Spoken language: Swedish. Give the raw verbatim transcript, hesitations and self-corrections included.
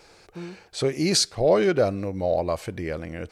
Mm. Så I S K har ju den normala fördelningen